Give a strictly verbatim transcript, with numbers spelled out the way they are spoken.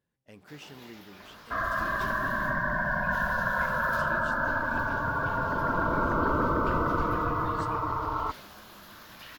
and Christian leaders and teach teach the people.